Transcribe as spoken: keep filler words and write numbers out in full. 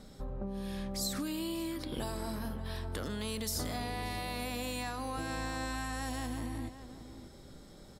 Sweet love, don't need to say a word.